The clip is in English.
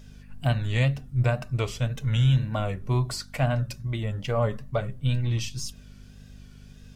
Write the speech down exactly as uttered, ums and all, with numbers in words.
And yet that doesn't mean my books can't be enjoyed by English speakers.